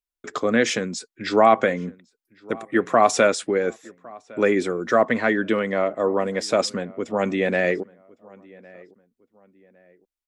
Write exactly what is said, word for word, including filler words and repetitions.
clinicians dropping the, your process with laser, dropping how you're doing a, a running assessment with RunDNA.